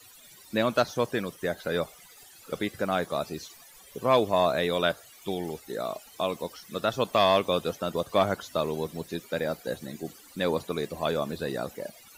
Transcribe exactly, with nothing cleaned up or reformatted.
ne on tässä sotinut, tiiäksä, jo, jo pitkän aikaa. Siis rauhaa ei ole tullut ja alkoks, no tässä sota alkoi jostain tuhatkahdeksansataaluvulta, mutta sitten periaatteessa niin kuin Neuvostoliiton hajoamisen jälkeen